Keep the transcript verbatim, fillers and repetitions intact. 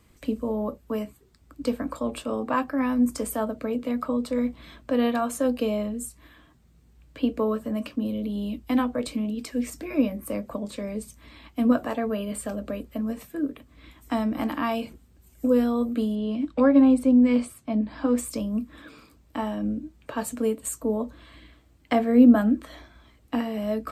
people with different cultural backgrounds to celebrate their culture, but it also gives people within the community an opportunity to experience their cultures, and what better way to celebrate than with food. Um, and I will be organizing this and hosting, um, possibly at the school, every month, a